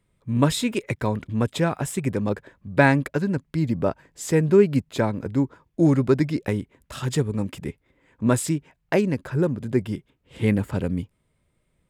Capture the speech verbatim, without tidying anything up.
ꯃꯁꯤꯒꯤ ꯑꯦꯀꯥꯎꯟꯠ ꯃꯆꯥ ꯑꯁꯤꯒꯤꯗꯃꯛ ꯕꯦꯡꯛ ꯑꯗꯨꯅ ꯄꯤꯔꯤꯕ ꯁꯦꯟꯗꯣꯏꯒꯤ ꯆꯥꯡ ꯑꯗꯨ ꯎꯔꯨꯕꯗꯒꯤ ꯑꯩ ꯊꯥꯖꯕ ꯉꯝꯈꯤꯗꯦ ꯫ ꯃꯁꯤ ꯑꯩꯅ ꯈꯜꯂꯝꯕꯗꯨꯗꯒꯤ ꯍꯦꯟꯅ ꯐꯔꯝꯃꯤ ꯫